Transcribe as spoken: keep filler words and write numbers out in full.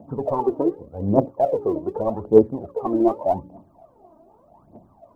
to the conversation. The next episode of the conversation is coming up on